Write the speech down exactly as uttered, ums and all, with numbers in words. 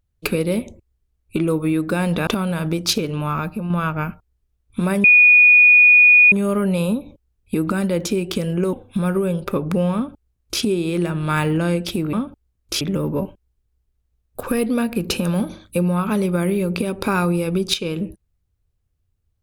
kwede i lobo Uganda ton abicel mwaka ki mwaka ma nyuto ni Uganda tye i kin lobo ma rweny pa bunga tye iye lamal loyo ki i lobo. Kwed ma kitimo i mwaka alip aryo ki apar wiye abicel